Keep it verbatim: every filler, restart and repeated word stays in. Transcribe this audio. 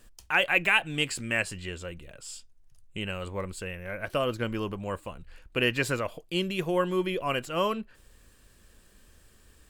I, I got mixed messages, I guess. You know, is what I'm saying. I, I thought it was going to be a little bit more fun. But it just as a indie horror movie on its own,